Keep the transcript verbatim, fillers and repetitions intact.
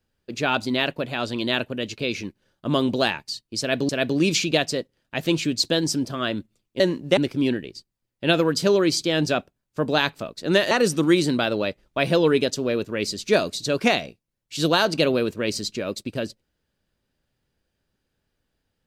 jobs, inadequate housing, inadequate education among blacks. He said, I, be- said, I believe she gets it. I think she would spend some time in, in the communities. In other words, Hillary stands up for black folks. And that, that is the reason, by the way, why Hillary gets away with racist jokes. It's okay. She's allowed to get away with racist jokes because